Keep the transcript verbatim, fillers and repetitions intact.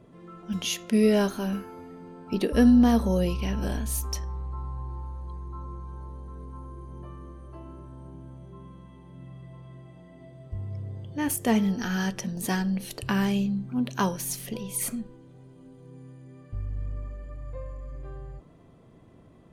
und spüre, wie du immer ruhiger wirst. Lass deinen Atem sanft ein- und ausfließen.